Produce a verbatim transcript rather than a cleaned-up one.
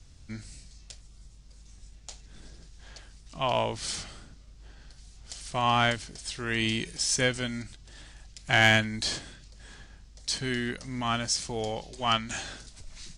of five, three, seven, and two minus four, one.